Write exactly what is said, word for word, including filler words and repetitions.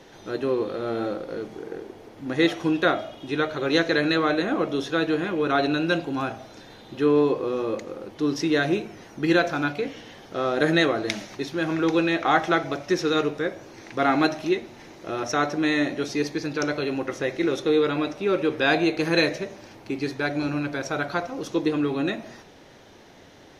जो महेश खुंटा जिला खगड़िया के रहने वाले हैं, और दूसरा जो है वो राजनंदन कुमार जो तुलसी याही बीहरा थाना के रहने वाले हैं। इसमें हम लोगों ने आठ लाख बत्तीस हज़ार रुपये बरामद किए। साथ में जो सीएसपी संचालक का जो मोटरसाइकिल है उसको भी बरामद की, और जो बैग ये कह रहे थे कि जिस बैग में उन्होंने पैसा रखा था उसको भी हम लोगों ने